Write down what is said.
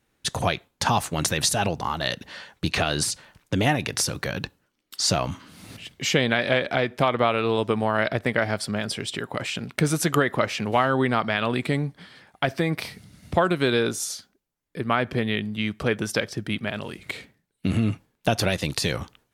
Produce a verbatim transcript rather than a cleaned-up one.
is quite tough once they've settled on it because the mana gets so good. So Shane, I, I, I thought about it a little bit more. I, I think I have some answers to your question because it's a great question. Why are we not mana leaking? I think part of it is, in my opinion, you played this deck to beat mana leak. Mm-hmm. That's what I think too.